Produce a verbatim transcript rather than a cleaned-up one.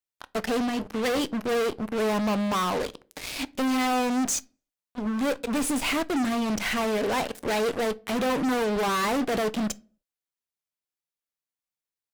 okay, my great-great-grandma Molly. And th- this has happened my entire life, right? Like, I don't know why, but I can